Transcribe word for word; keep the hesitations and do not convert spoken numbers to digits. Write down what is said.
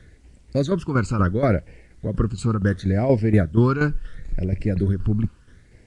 Nós vamos conversar agora com a professora Beth Leal, vereadora, ela que é do República.